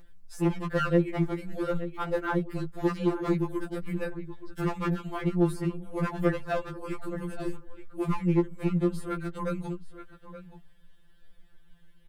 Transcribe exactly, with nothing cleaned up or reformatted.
சிறுமுகால இடைவெளி மூலம் அந்த நாய்க்கு போதிய ஓய்வு கொடுத்த பின்னர் திரும்பவும் மணி ஓசை உணவுகளில்லாமல் ஒலிக்கும் பொழுது உயிர் மீண்டும் சுரங்க தொடங்கும்.